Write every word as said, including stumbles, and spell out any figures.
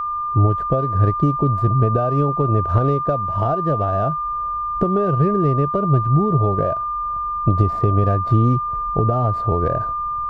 मुझ पर घर की कुछ जिम्मेदारियों को निभाने का भार जब आया तो मैं ऋण लेने पर मजबूर हो गया, जिससे मेरा जी उदास हो गया।